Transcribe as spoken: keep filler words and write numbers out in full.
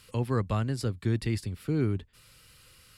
overabundance of good tasting food